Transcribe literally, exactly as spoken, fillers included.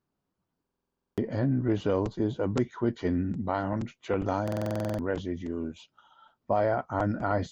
The end result is ubiquitin bound to Li residues via an isomer.